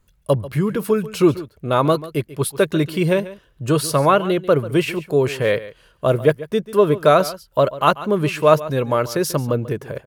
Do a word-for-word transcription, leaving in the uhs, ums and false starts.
A beautiful truth नामक एक पुस्तक लिखी है जो संवारने पर विश्वकोश है और व्यक्तित्व विकास और आत्मविश्वास निर्माण से संबंधित है।